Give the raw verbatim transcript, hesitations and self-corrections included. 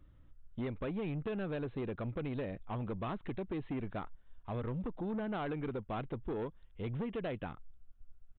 என் பையன் இன்டர்னா வேலை செய்யற கம்பெனில அவங்க பாஸ் கிட்ட பேசியிருக்கான். அவன் ரொம்ப கூலான ஆளுங்கிறத பார்த்தப்போ எக்ஸைட்டட் ஆயிட்டான்.